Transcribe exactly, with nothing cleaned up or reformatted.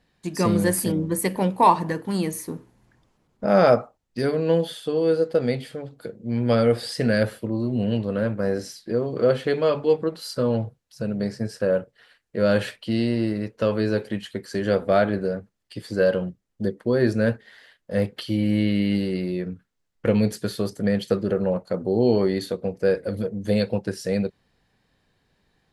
digamos Sim, assim. sim. Você concorda com isso? Ah, eu não sou exatamente o ca- o maior cinéfilo do mundo, né? Mas eu, eu achei uma boa produção, sendo bem sincero. Eu acho que talvez a crítica que seja válida que fizeram depois, né? É que para muitas pessoas também a ditadura não acabou, e isso aconte vem acontecendo